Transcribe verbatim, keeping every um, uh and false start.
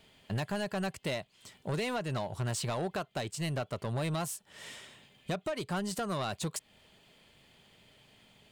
なかなかなくて、お電話でのお話が多かった一年だったと思います。やっぱり感じたのは直